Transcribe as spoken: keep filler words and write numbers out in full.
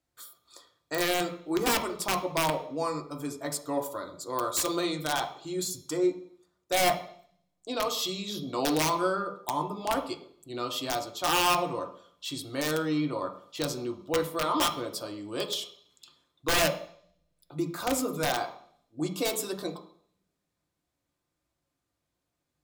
And we happen to talk about one of his ex-girlfriends, or somebody that he used to date that, you know, she's no longer on the market. You know, she has a child, or she's married, or she has a new boyfriend. I'm not going to tell you which. But because of that, we came to the conclusion